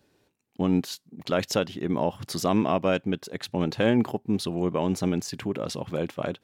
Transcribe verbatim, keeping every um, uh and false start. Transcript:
und gleichzeitig eben auch Zusammenarbeit mit experimentellen Gruppen, sowohl bei uns am Institut als auch weltweit.